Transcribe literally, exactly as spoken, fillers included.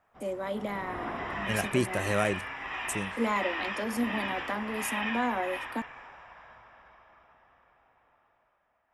se baila En las pistas de como, baile, sí. claro, entonces bueno, tango y samba descansan